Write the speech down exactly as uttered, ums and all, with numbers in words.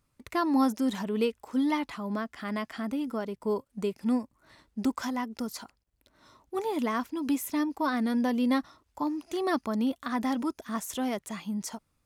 का मजदुरहरूले खुल्ला ठाउँमा खाना खाँदै गरेको देख्नु दुःखलाग्दो छ। उनीहरूलाई आफ्नो विश्रामको आनन्द लिन कम्तीमा पनि आधारभूत आश्रय चाहिन्छ।